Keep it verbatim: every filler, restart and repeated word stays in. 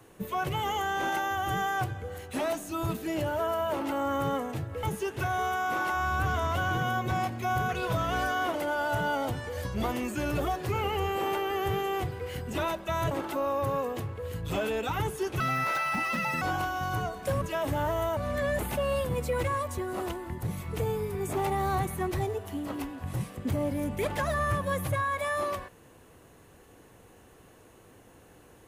फना है सूफियाना हंसता मैं कारवां मंजिल होके जाता को हर रास्ता जहां से जुड़ा जो दिल जरा संभल के दर्द का वो सारा